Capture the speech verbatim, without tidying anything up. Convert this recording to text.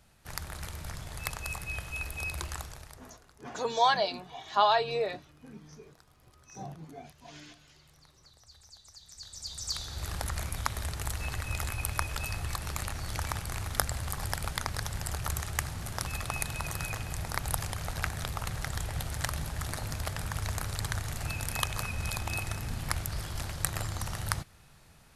Good morning. How are you?